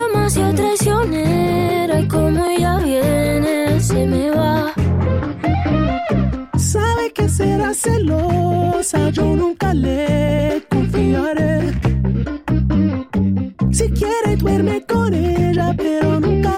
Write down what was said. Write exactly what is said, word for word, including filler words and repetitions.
Demasiado traicionera y como ella viene, se me va. Sabe que será celosa, yo nunca le confiaré. Si quiere duerme con ella, pero nunca